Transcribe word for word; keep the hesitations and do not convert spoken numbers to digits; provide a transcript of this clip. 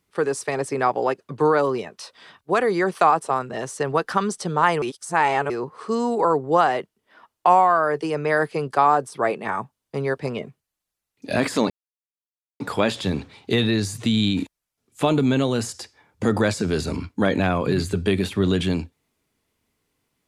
for this fantasy novel, like brilliant. What are your thoughts on this? And what comes to mind when you say, who or what are the American gods right now, in your opinion? Excellent question. It is the fundamentalist progressivism right now is the biggest religion